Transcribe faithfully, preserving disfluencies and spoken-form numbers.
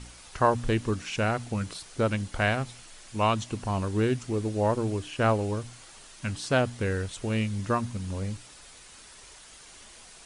tar-papered shack went scudding past, lodged upon a ridge where the water was shallower, and sat there swaying drunkenly.